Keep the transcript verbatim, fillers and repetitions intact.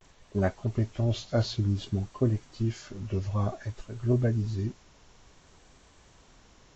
La compétence assainissement collectif devra être globalisée.